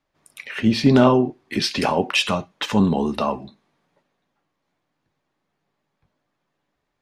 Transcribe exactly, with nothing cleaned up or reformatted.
Chișinău ist die Hauptstadt von Moldau.